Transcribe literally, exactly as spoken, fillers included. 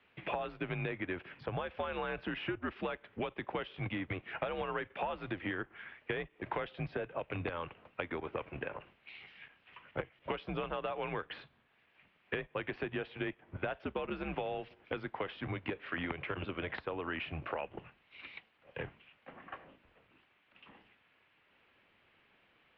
positive and negative. So my final answer should reflect what the question gave me. I don't want to write positive here. Okay? The question said up and down. I go with up and down. All right. Questions on how that one works? Okay? Like I said yesterday, that's about as involved as a question would get for you in terms of an acceleration problem. Okay?